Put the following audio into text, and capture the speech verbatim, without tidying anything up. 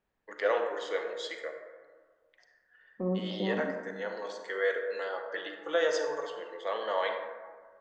porque era un curso de música. Y era que Okey. teníamos que ver una película y hacer un resumen, o sea, una vaina.